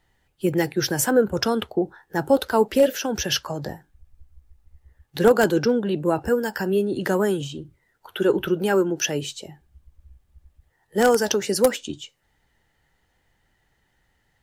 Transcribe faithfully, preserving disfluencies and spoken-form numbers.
Jednak już na samym początku napotkał pierwszą przeszkodę. Droga do dżungli była pełna kamieni i gałęzi, które utrudniały mu przejście. Leo zaczął się złościć.